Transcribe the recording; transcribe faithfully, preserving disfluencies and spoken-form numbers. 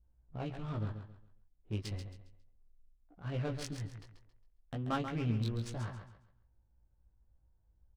"My father," he said, "I have slept, and my dream was that."